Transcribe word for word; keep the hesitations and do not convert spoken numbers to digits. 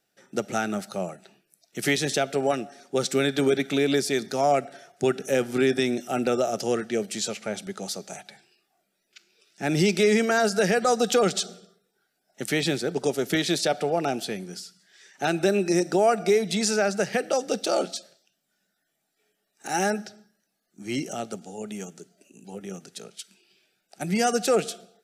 the plan of God. Ephesians chapter one, verse twenty-two very clearly says, God put everything under the authority of Jesus Christ because of that. And he gave him as the head of the church. Ephesians, book of Ephesians chapter one, I'm saying this. And then God gave Jesus as the head of the church. And we are the body of the body of the church. And we are the church.